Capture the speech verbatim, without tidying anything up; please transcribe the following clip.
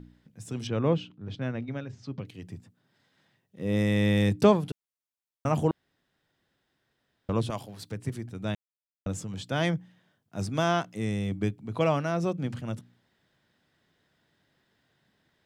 עשרים ושלוש, לשני הנהגים האלה סופר קריטית. טוב, אנחנו לא שאנחנו ספציפית עדיין על עשרים ושתיים, אז מה, בכל העונה הזאת מבחינת